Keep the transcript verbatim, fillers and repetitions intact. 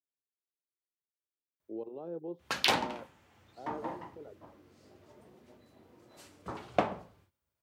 والله بص، آه، انا زي ما قلت لك